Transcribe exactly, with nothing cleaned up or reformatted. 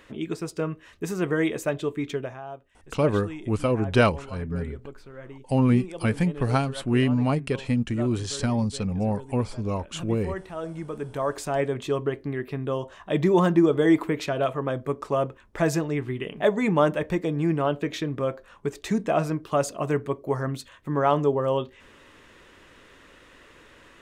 ecosystem. This is a very essential feature to have. Clever, without a doubt, I admit it. Only, I think perhaps we might get him to use his talents in a more orthodox way. Before telling you about the dark side of jailbreaking your Kindle, I do want to do a very quick shout out for my book club, Presently Reading. Every month, I pick a new nonfiction book with two thousand plus other bookworms from around the world.